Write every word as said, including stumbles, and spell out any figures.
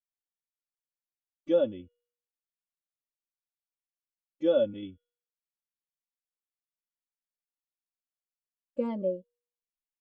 Gurney, Gurney, Gurney.